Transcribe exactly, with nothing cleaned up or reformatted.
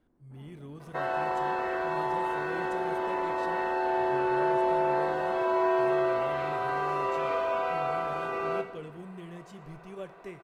मी रोज रात्रीच्या माझ्या सवयीच्या रस्त्यापेक्षा वेगळा रस्ता निवडला, तर मला मी हरवण्याची किंवा मला कोणी पळवून नेण्याची भीती वाटते.